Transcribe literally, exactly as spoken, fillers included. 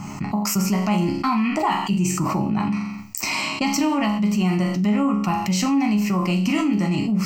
också släppa in andra i diskussionen. Jag tror att beteendet beror på att personen i fråga i grunden är